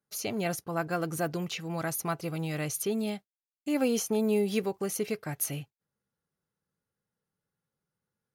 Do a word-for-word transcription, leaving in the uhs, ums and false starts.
Всем не располагало к задумчивому рассматриванию растения и выяснению его классификации.